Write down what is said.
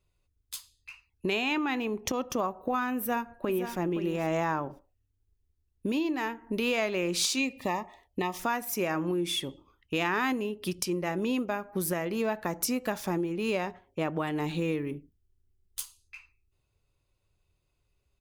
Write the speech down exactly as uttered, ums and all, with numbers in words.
Neema ni mtoto wa kwanza kwenye familia yao. Mina ndiye aliyeshika nafasi ya mwisho, yaani kitinda mimba kuzaliwa katika familia ya Bwana Heri.